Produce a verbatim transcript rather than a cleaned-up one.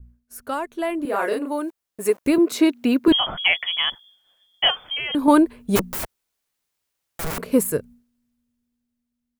سکاٹ لینڈ یارڈن ووٚن زِ تِم چھِ ٹیپُک ہُنٛد حصہٕ۔